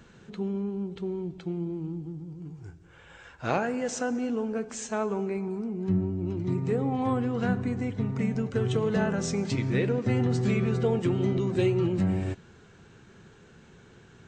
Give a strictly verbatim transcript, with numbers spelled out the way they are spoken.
Tum, tum, tum. Ai, essa milonga que se alonga em mim, me deu um olho rápido e comprido pra eu te olhar assim, te ver ouvir nos trilhos de onde o mundo vem.